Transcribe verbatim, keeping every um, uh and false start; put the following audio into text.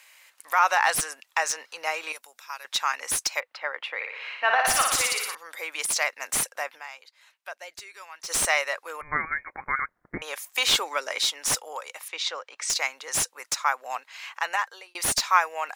rather as, a, as an inalienable part of China's ter- territory. Now, that's not too different from previous statements that they've made, but they do go on to say that we will any official relations or official exchanges with Taiwan, and that leaves Taiwan